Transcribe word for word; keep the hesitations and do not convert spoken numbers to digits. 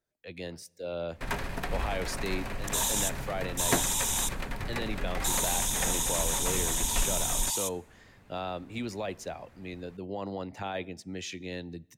against uh, Ohio State in, in that Friday night, and then he bounces back twenty-four hours later and gets shut out. So um, he was lights out. I mean, the the one one tie against Michigan, the